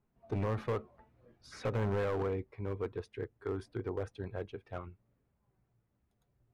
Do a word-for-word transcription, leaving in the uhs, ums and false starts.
The Norfolk Southern Railway Kenova District goes through the western edge of town.